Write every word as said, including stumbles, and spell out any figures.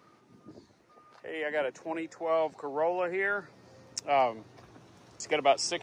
Hey, I got a twenty twelve Corolla here. Um, it's got about six